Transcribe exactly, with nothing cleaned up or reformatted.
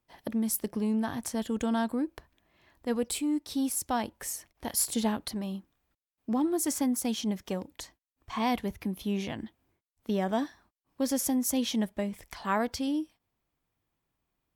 amidst the gloom that had settled on our group, there were two key spikes that stood out to me. One was a sensation of guilt, paired with confusion. The other was a sensation of both clarity